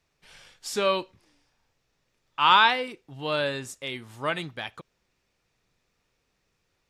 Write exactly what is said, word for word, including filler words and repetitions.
So I was a running back.